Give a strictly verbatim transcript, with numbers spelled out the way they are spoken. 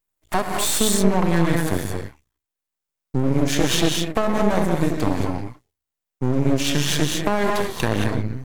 absolument rien n'est fait. Ne cherchez pas même à vous détendre. Ne cherchez pas à être calme.